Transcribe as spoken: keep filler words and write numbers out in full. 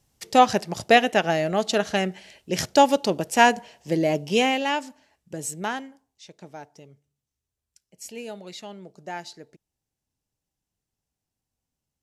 לפתוח את מחברת הרעיונות שלכם, לכתוב אותו בצד ולהגיע אליו בזמן שקבעתם. אצלי יום ראשון מוקדש לפ...